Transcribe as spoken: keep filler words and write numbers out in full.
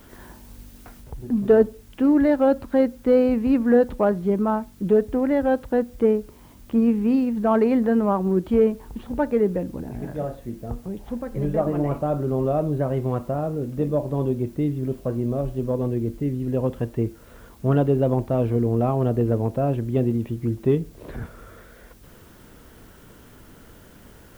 De tous les retraités, vive le troisième A. De tous les retraités qui vivent dans l'île de Noirmoutier. Je trouve pas qu'elle est belle, voilà. Je vais dire la suite. Hein. Oui, je trouve pas qu'elle nous est belle. Nous arrivons voilà. à table, non là, nous arrivons à table, débordant de gaieté, vive le troisième âge, débordant de gaieté, vive les retraités. On a des avantages, long là, on a des avantages, bien des difficultés.